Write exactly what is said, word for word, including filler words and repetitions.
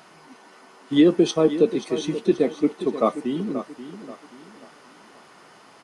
Hier beschreibt er die Geschichte der Kryptographie.